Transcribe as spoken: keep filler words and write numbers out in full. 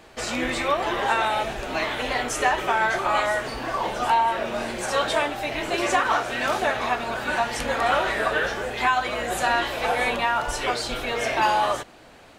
As usual, um, Leah and Steph are, are um, still trying to figure things out. You know, they're having a few bumps in the road. Callie is uh, figuring out how she feels about